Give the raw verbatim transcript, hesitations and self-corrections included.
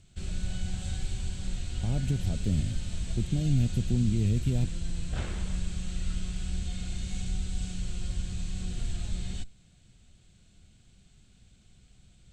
आप जो खाते हैं उतना ही महत्वपूर्ण ये है कि आप